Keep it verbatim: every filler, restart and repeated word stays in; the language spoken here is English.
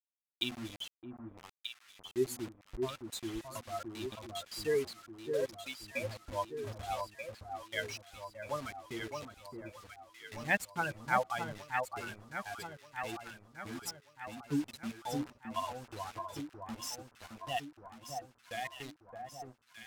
This is this is about about series series talking about airship. One of my favorite, one of my favorite. And that's kind of how I how I how kind of how I how how who is my own own life. That that that